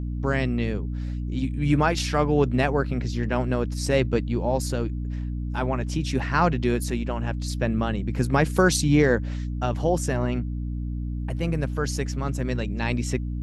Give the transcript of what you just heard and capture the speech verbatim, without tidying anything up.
brand new. You, you might struggle with networking because you don't know what to say, but you also, I want to teach you how to do it so you don't have to spend money. Because my first year of wholesaling, I think in the first six months, I made like ninety-six